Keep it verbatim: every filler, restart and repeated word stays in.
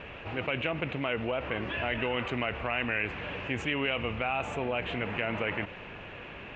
If I jump into my weapon, I go into my primaries. You can see we have a vast selection of guns I can